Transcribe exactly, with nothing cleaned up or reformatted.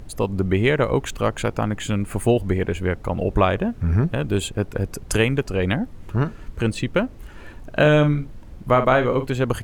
dat de beheerder ook straks uiteindelijk zijn vervolgbeheerders weer kan opleiden. Mm-hmm. Hè, dus het, het train de trainer mm-hmm. principe. Um, waarbij we ook dus hebben